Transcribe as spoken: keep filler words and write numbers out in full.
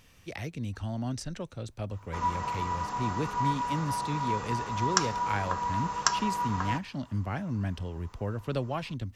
The Agony Column on Central Coast Public Radio, K U S P. With me in the studio is Juliet Eilpen. She's the National Environmental Reporter for the Washington